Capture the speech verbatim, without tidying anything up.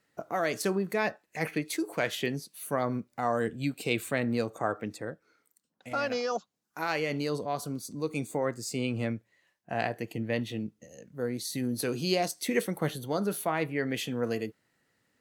All right, so we've got actually two questions from our U K friend Neil Carpenter. And, Hi, Neil. Ah, yeah, Neil's awesome. Looking forward to seeing him uh, at the convention uh, very soon. So he asked two different questions. One's a five-year mission related.